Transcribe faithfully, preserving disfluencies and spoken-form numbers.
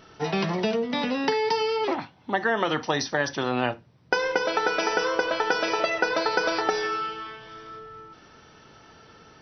My grandmother plays faster than that.